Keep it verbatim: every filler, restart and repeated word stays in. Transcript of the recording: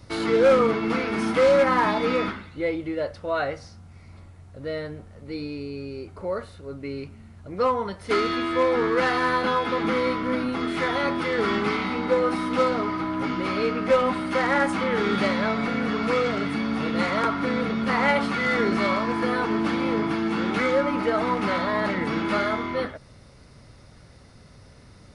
Sure, we can stay right here. Yeah, you do that twice. And then the chorus would be, I'm gonna take you for a ride on my big green tractor. We can go slow and maybe go faster down through the woods and out through the pasture. As long as I'm with you, it really don't matter.